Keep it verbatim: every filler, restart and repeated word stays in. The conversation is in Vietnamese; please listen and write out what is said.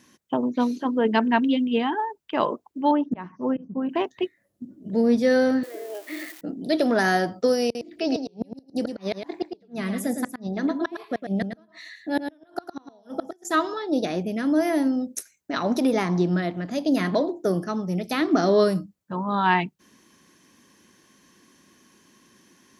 Xong xong xong rồi ngắm ngắm, nghía nghía, kiểu, vui nhỉ? Vui vui phết, thích. Vui chứ. Nói chung là tui cái gì như như vậy á, thích cái trong nhà nó xanh xanh, nhìn nó mát mát và nhìn nó nó nó có hồn, nó có sức sống á, như vậy thì nó mới, ưm, mới ổn chứ đi làm về mệt mà thấy cái nhà bốn bức tường không thì nó chán bà ơi. Đúng rồi.